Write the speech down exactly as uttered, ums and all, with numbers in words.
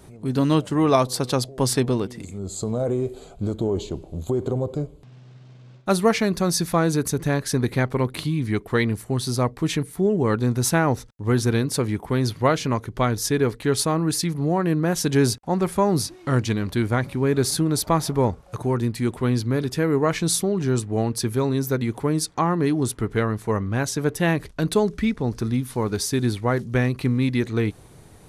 We do not rule out such a possibility. As Russia intensifies its attacks in the capital Kyiv, Ukrainian forces are pushing forward in the south. Residents of Ukraine's Russian-occupied city of Kherson received warning messages on their phones, urging them to evacuate as soon as possible. According to Ukraine's military, Russian soldiers warned civilians that Ukraine's army was preparing for a massive attack and told people to leave for the city's right bank immediately.